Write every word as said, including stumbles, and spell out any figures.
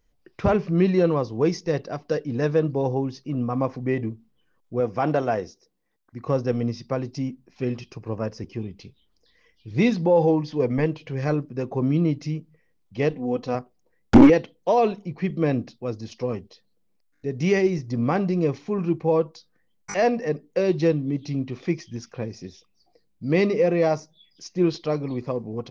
twelve million was wasted after eleven boreholes in Mamafubedu were vandalized because the municipality failed to provide security. These boreholes were meant to help the community get water, yet all equipment was destroyed. The D A is demanding a full report and an urgent meeting to fix this crisis. Many areas still struggle without water.